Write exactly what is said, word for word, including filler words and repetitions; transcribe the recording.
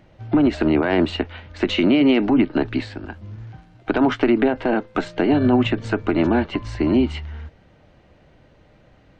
Мы не сомневаемся, сочинение будет написано. Потому что ребята постоянно учатся понимать и ценить